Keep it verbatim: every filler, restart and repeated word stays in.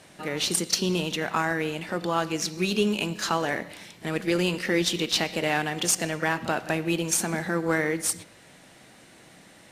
She's a teenager, Ari, and her blog is Reading in Color, and I would really encourage you to check it out. I'm just going to wrap up by reading some of her words.